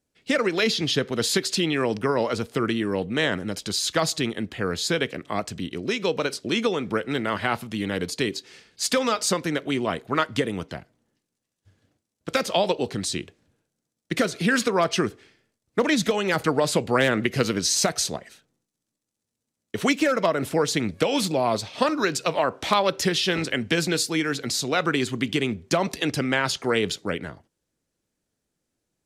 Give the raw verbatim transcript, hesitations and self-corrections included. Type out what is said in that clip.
He had a relationship with a sixteen-year-old girl as a thirty-year-old man, and that's disgusting and parasitic and ought to be illegal, but it's legal in Britain and now half of the United States. Still not something that we like. We're not getting with that. But that's all that we'll concede. Because here's the raw truth. Nobody's going after Russell Brand because of his sex life. If we cared about enforcing those laws, hundreds of our politicians and business leaders and celebrities would be getting dumped into mass graves right now.